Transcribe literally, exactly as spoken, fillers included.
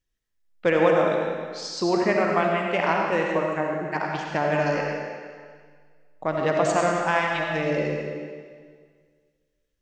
Pero bueno, surge normalmente antes de formar una amistad verdadera. Cuando ya pasaron años de,